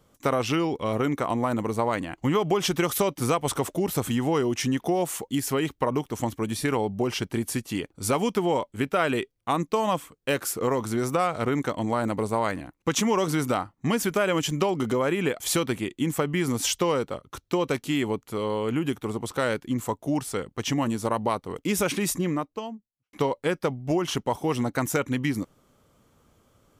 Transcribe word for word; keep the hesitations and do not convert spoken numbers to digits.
сторожил рынка онлайн-образования. У него больше трехсот запусков курсов, его и учеников, и своих продуктов он спродюсировал больше тридцати. Зовут его Виталий Антонов, экс-рок-звезда рынка онлайн-образования. Почему рок-звезда? Мы с Виталием очень долго говорили, все-таки инфобизнес, что это? Кто такие вот э, люди, которые запускают инфокурсы, почему они зарабатывают? И сошлись с ним на том, что это больше похоже на концертный бизнес.